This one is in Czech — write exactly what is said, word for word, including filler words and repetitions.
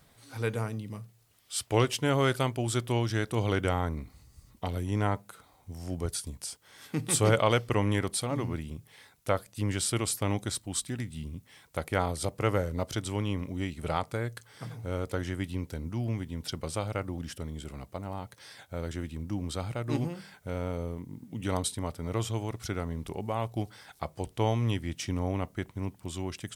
hledáníma? Společného je tam pouze to, že je to hledání, ale jinak vůbec nic. Co je ale pro mě docela dobrý, tak tím, že se dostanu ke spoustě lidí, tak já zaprvé napřed zvoním u jejich vrátek, eh, takže vidím ten dům, vidím třeba zahradu, když to není zrovna panelák, eh, takže vidím dům, zahradu, mm-hmm. eh, udělám s nima ten rozhovor, předám jim tu obálku a potom mě většinou na pět minut pozvou ještě k